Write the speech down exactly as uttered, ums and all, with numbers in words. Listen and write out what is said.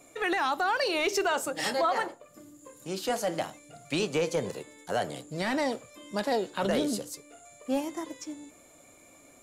അതാണ് യേശുദാസ്. യേശുദാസ് അല്ല, പി ജയചന്ദ്രൻ. അതാ ഞാൻ. ഞാന് മറ്റേ ഏതർജുൻ?